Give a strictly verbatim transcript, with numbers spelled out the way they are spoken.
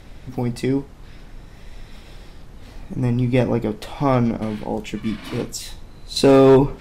point two. And then you get like a ton of Ultra Beat kits. So